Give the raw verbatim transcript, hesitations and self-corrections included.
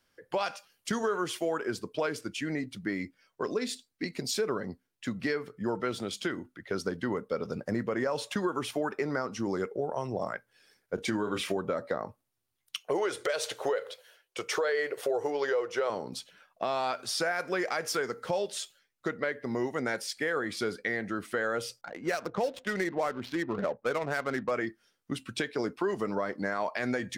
But Two Rivers Ford is the place that you need to be, or at least be considering to give your business to, because they do it better than anybody else. Two Rivers Ford in Mount Juliet or online at two rivers ford dot com. Who is best equipped to trade for Julio Jones? Uh, sadly, I'd say the Colts could make the move, and that's scary, says Andrew Ferris. Yeah, the Colts do need wide receiver help. They don't have anybody who's particularly proven right now, and they do,